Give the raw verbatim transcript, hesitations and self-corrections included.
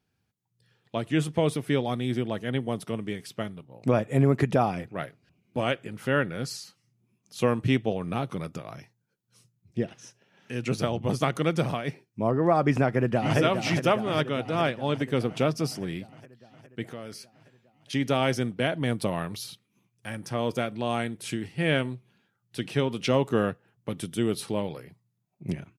Like, you're supposed to feel uneasy, like anyone's going to be expendable. Right. Anyone could die. Right. But in fairness, certain people are not going to die. Yes. Idris Elba's not going to die. Margot Robbie's not going to die. She's, die, she's die, definitely die, not going to die, die, only because of Justice League. Because she dies in Batman's arms and tells that line to him to kill the Joker, but to do it slowly. Yeah.